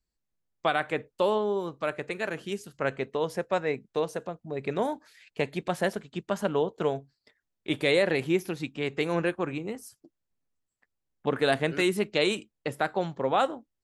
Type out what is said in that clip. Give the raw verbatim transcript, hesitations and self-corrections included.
para que todo, para que tenga registros, para que todos sepa de, todos sepan como de que no, que aquí pasa eso, que aquí pasa lo otro, y que haya registros y que tenga un récord Guinness, porque la gente dice que ahí está comprobado